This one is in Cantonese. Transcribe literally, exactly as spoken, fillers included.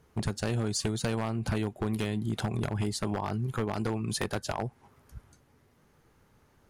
同侄仔去小西灣體育館嘅兒童遊戲室玩，佢玩到唔捨得走